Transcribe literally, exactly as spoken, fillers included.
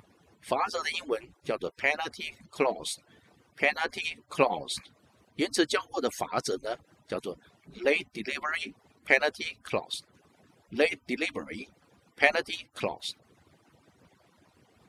罚则的英文叫做 penalty clause，penalty clause， 延迟交货的罚则呢叫做 late delivery penalty clause，late delivery penalty clause。